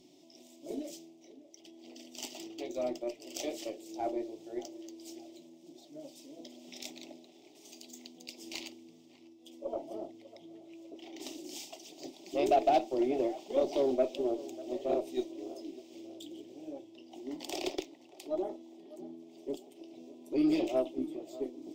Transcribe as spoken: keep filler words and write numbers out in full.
Exotic vegetable chip, but Thai basil curry. It smells good. Oh, wow. Ain't that bad for you either. No certain vegetables. No feel guilty. What up? Yep. We can get it off each other.